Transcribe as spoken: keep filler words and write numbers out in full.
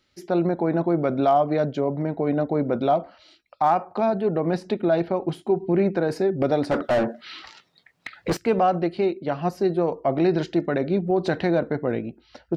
स्थल में कोई ना कोई बदलाव या जॉब में कोई ना कोई बदलाव आपका जो डोमेस्टिक लाइफ है उसको पूरी तरह से बदल सकता है। इसके बाद देखिए यहाँ से जो अगली दृष्टि पड़ेगी वो छठे घर पे पड़ेगी। तो